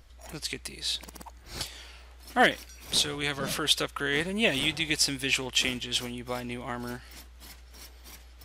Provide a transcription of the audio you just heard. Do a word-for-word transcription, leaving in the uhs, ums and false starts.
let's get these. Alright, so we have our first upgrade, and yeah, you do get some visual changes when you buy new armor.